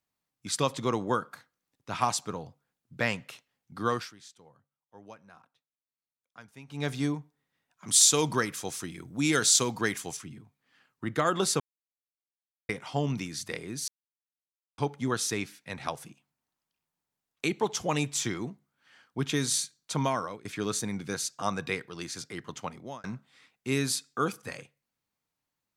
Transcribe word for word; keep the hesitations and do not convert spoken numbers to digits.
You still have to go to work, the hospital, bank, grocery store, or whatnot. I'm thinking of you. I'm so grateful for you. We are so grateful for you. Regardless of at home these days, I hope you are safe and healthy. April twenty-second, which is tomorrow, if you're listening to this on the day it releases, April twenty-first, is Earth Day.